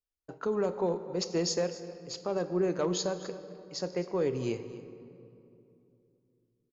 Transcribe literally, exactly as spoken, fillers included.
Daukagulako beste ezer, ez bada gure gauzak esateko erie.